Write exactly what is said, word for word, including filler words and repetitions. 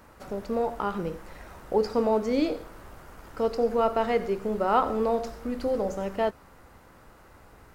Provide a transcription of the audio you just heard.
affrontements armés. Autrement dit, quand on voit apparaître des combats, on entre plutôt dans un cadre